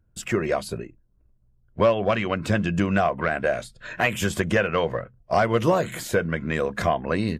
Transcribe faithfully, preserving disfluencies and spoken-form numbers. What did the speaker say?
his curiosity. "Well, what do you intend to do now?" Grant asked, anxious to get it over. "I would like," said McNeil calmly,